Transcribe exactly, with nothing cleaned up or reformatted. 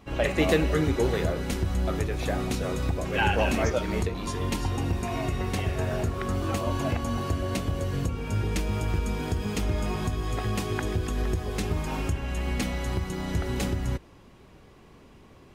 Like if they didn't bring the goalie out, I would have shat myself. But when nah, they brought him out, they made it easy. So. Yeah.